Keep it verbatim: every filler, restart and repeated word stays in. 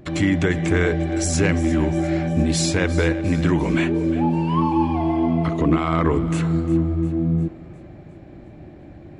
Kidajte zemlju ni sebe ni drugome. Ako narod